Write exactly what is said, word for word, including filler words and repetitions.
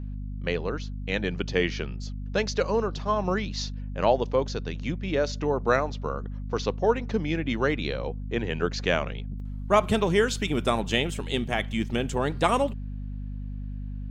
mailers, and invitations. Thanks to owner Tom Reese and all the folks at the U P S Store Brownsburg for supporting community radio in Hendricks County. Rob Kendall here, speaking with Donald James from Impact Youth Mentoring. Donald,